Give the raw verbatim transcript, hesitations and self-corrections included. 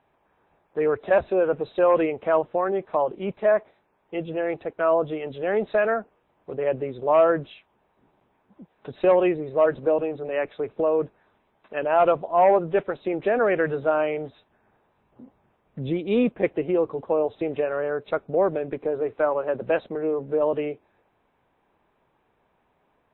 They were tested at a facility in California called E T E C, Engineering Technology Engineering Center, where they had these large facilities, these large buildings, and they actually flowed. And out of all of the different steam generator designs, G E picked the helical coil steam generator, Chuck Boardman, because they felt it had the best maneuverability,